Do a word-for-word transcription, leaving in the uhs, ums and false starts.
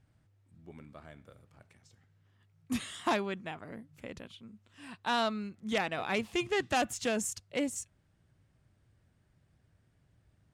woman behind the podcaster. I would never pay attention. Um, yeah, no, I think that that's just, it's,